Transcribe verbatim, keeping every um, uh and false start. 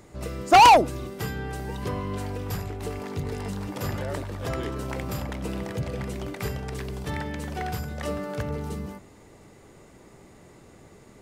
Zo!